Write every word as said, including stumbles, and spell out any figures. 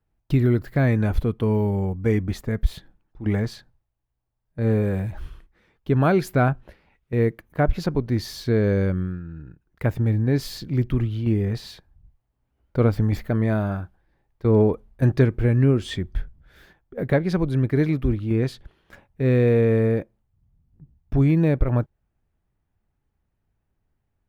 Κυριολεκτικά είναι αυτό το baby steps που λες. Ε, και μάλιστα ε, κάποιες από τις ε, καθημερινές λειτουργίες, τώρα θυμήθηκα μια, το entrepreneurship, κάποιες από τις μικρές λειτουργίες ε, που είναι πραγματικά